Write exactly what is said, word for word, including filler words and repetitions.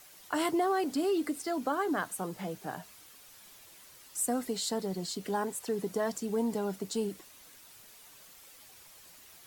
I had no idea you could still buy maps on paper. Sophie shuddered as she glanced through the dirty window of the Jeep.